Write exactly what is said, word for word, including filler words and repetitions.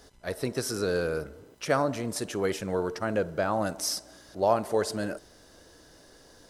I think this is a challenging situation where we're trying to balance law enforcement